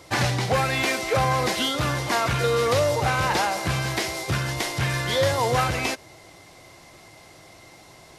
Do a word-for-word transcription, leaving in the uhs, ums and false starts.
What are you gonna do after a while? Yeah, what are you